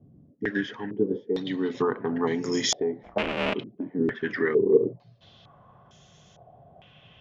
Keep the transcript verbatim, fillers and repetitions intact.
It is home to the Sandy River and Wrangley Stakes Railroad, a heritage railroad.